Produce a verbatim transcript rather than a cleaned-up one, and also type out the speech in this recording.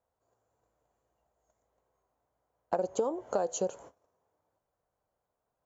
артем качер